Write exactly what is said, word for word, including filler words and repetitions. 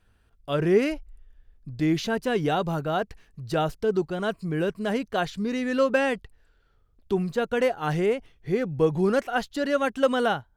अरे! देशाच्या या भागात जास्त दुकानात मिळत नाही काश्मिरी विलो बॅट. तुमच्याकडे आहे हे बघूनच आश्चर्य वाटलं मला.